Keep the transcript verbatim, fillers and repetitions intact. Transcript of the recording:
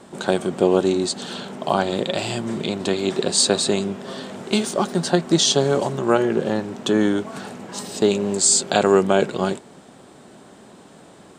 capabilities. I am indeed assessing if I can take this show on the road and do things at a remote like